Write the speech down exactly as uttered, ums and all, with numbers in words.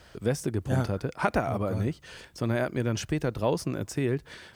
Weste gepumpt ja. hatte. Hat er aber okay. nicht, sondern er hat mir dann später draußen erzählt,